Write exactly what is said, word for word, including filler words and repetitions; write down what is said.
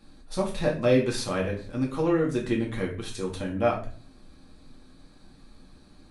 Soft Het lay beside it, and the collar of the dinner coat was still turned up.